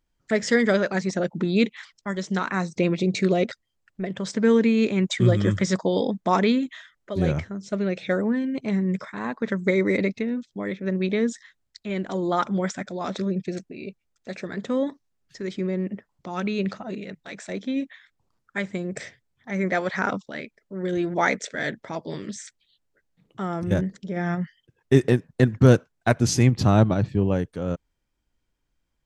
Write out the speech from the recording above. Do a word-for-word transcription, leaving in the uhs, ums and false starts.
like certain drugs, like as you said, like weed, are just not as damaging to like mental stability and to like your Mm-hmm. physical body. But Yeah. like something like heroin and crack, which are very, very addictive, more addictive than weed is, and a lot more psychologically and physically detrimental to the human body and, and like psyche. I think I think that would have like really widespread problems. Yeah. Um, yeah. It, it, and but at the same time, I feel like uh